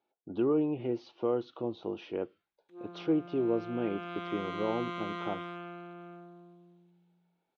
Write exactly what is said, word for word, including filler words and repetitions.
During his first consulship, a treaty was made between Rome and Carthage.